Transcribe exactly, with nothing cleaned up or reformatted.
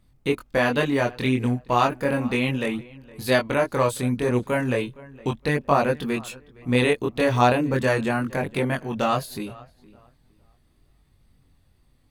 ਇੱਕ ਪੈਦਲ ਯਾਤਰੀ ਨੂੰ ਪਾਰ ਕਰਨ ਦੇਣ ਲਈ ਜ਼ੈਬਰਾ ਕ੍ਰਾਸਿੰਗ 'ਤੇ ਰੁਕਣ ਲਈ ਉੱਤਰ ਭਾਰਤ ਵਿੱਚ ਮੇਰੇ ਉੱਤੇ ਹਾਰਨ ਵਜਾਏ ਜਾਣ ਕਰਕੇ ਮੈਂ ਉਦਾਸ ਸੀ।